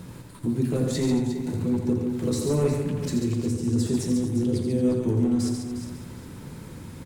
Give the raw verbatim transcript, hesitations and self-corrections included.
Obvykle při takovýchto proslovech příležitosti zasvěcení zdůrazňuje povinnost